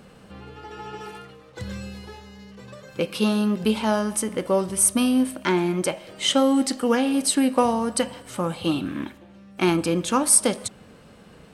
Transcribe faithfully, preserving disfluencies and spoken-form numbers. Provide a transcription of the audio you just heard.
The king beheld the goldsmith and showed great regard for him, and entrusted